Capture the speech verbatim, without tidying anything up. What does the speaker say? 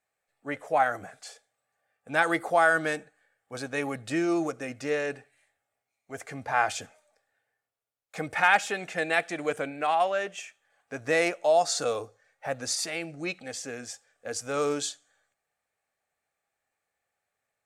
requirement. And that requirement was that they would do what they did with compassion. Compassion connected with a knowledge that they also had the same weaknesses as those